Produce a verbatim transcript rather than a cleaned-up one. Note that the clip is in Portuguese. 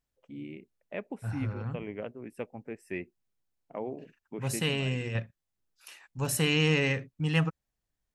que é possível, tá Aham. ligado? Isso acontecer. Aí eu gostei demais. Você, você me lembrou